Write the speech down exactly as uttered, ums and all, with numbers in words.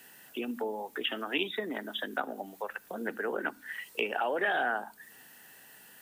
tiempo que ellos nos dicen, y nos sentamos como corresponde, pero bueno, eh, ahora